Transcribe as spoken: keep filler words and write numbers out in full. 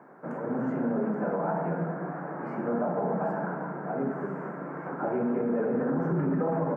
con un signo de interrogación. Y si no, tampoco pasa nada, ¿vale? ¿Alguien quiere? Tenemos un micrófono.